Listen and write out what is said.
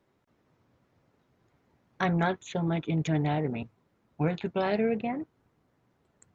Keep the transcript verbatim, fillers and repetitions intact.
I'm not so much into anatomy. Where's the glider again?